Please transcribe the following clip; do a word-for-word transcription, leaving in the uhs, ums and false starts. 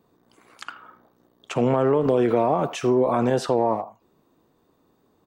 정말로 너희가 주 안에서와